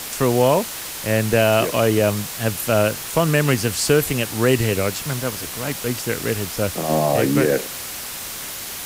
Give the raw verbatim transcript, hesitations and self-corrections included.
for a while, and uh, yep. I um, have uh, fond memories of surfing at Redhead. I just remember that was a great beach there at Redhead. So, oh, yeah. yeah.